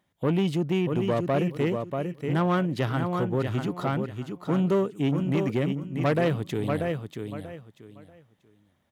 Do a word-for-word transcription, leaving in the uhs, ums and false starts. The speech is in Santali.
ᱚᱞᱤ ᱡᱩᱫᱤ ᱰᱩᱵᱟᱹ ᱵᱟᱨᱮᱛᱮ ᱱᱟᱣᱟᱱ ᱡᱟᱦᱟᱱ ᱠᱷᱚᱵᱚᱨ ᱦᱤᱡᱩᱜ ᱠᱷᱟᱱ ᱩᱱᱫᱚ ᱤᱧ ᱱᱤᱛᱜᱮᱢ ᱵᱟᱰᱟᱭ ᱦᱚᱪᱚᱭᱤᱧᱟ ᱾